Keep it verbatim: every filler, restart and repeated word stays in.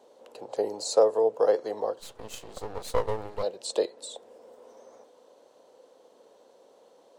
contains several brightly marked species in the southern United States.